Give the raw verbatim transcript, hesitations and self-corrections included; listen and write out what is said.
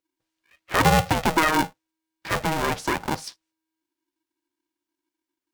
How do you think about capping life cycles?